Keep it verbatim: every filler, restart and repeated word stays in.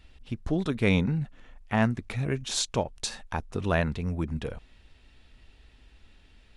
He pulled again, and the carriage stopped at the landing window.